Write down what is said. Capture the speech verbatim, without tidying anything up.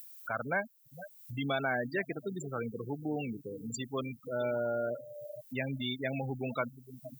Karena di mana aja kita tuh bisa saling terhubung gitu. Meskipun uh, yang di yang menghubungkan